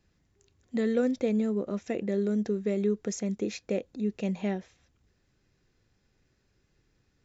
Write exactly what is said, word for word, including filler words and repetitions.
the loan tenure will affect the loan to value percentage that you can have